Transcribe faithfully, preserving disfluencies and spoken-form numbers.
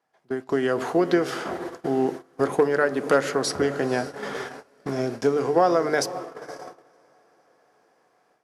до якої я входив у Верховній Раді першого скликання, делегувала мене